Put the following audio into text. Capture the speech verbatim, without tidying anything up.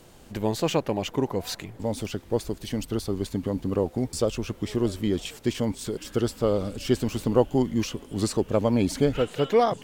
Wąsosza Tomasz Krukowski. Wąsoszek powstał w tysiąc czterysta dwudziestym piątym roku. Zaczął szybko się rozwijać. W tysiąc czterysta trzydziestym szóstym roku już uzyskał prawa miejskie. sześćset lat.